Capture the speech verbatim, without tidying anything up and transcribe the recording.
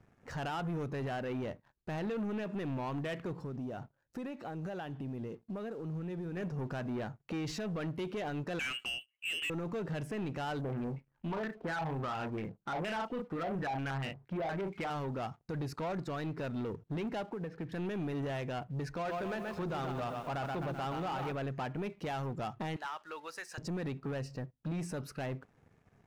खराब ही होते जा रही है। पहले उन्होंने अपने मॉम डैड को खो दिया, फिर एक अंकल आंटी मिले मगर उन्होंने भी उन्हें धोखा दिया। केशव बंटी के अंकल दोनों को घर से निकाल देंगे, मगर क्या होगा आगे? अगर आपको तुरंत जानना है कि आगे क्या होगा तो डिस्कॉर्ड ज्वाइन कर लो, लिंक आपको डिस्क्रिप्शन में मिल जाएगा। डिस्कॉर्ड पे मैं खुद आऊंगा और आपको बताऊंगा आगे वाले पार्ट में क्या होगा। एंड आप लोगों से सच में रिक्वेस्ट है, प्लीज सब्सक्राइब।